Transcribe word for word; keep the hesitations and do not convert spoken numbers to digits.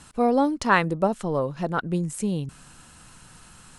For a long time the buffalo had not been seen.